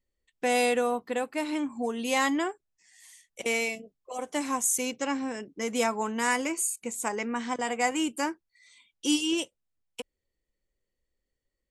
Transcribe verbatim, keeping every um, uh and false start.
pero creo que es en Juliana, en cortes así tras, de diagonales que sale más alargadita y